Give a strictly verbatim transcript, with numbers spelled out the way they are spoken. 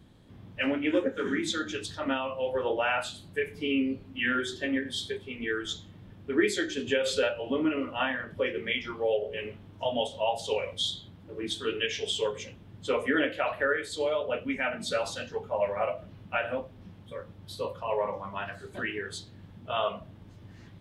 And when you look at the research that's come out over the last fifteen years, ten years, fifteen years, the research suggests that aluminum and iron play the major role in almost all soils, at least for initial sorption. So if you're in a calcareous soil, like we have in south central Colorado, Idaho, sorry, still have Colorado on my mind after three years. Um,